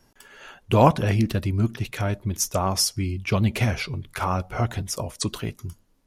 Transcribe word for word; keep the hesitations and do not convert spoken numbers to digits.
Dort erhielt er die Möglichkeit, mit Stars wie Johnny Cash und Carl Perkins aufzutreten.